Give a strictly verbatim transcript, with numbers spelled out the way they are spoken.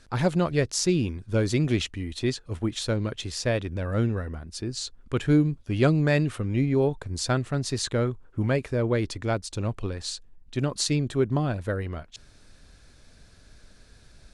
I have not yet seen those English beauties of which so much is said in their own romances, but whom the young men from New York and San Francisco who make their way to Gladstonopolis do not seem to admire very much.